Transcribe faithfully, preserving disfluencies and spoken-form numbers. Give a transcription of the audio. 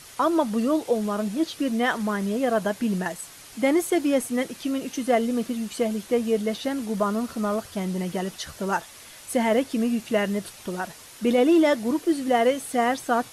Amma bu yol onların heç birinə maneə yarada bilməz. Dəniz səviyyəsindən iki min üç yüz əlli metr yüksəklikdə yerləşən Qubanın Xınalıq kəndinə gəlib çıxdılar. Səhərə kimi yüklərini tutdular. Beləliklə, qrup üzvləri səhər saat